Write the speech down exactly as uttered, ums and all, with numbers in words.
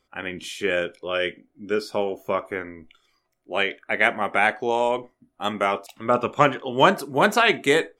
I mean, shit, like, this whole fucking, like, I got my backlog. I'm about to, I'm about to punch, once, once I get